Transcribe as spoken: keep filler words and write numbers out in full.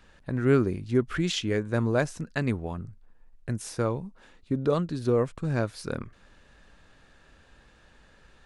And really, you appreciate them less than anyone, and so you don't deserve to have them.